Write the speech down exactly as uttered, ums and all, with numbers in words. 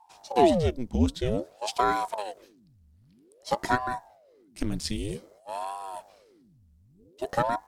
Så det vil sige, den positive historie for det. Så kan man, kan man sige, så kan man